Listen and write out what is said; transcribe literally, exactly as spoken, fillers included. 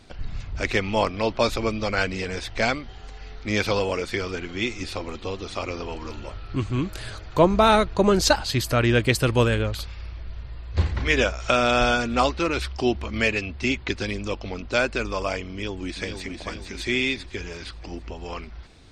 Aquest món no el pots abandonar ni en el camp ni a l'elaboració del vi i sobretot a l'hora de beure'l. Uh-huh. Com va començar la història d'aquestes bodegues? Mira, eh, nosaltres el club més antic que tenim documentat és de l'any mil vuit-cents cinquanta-sis, que era el club on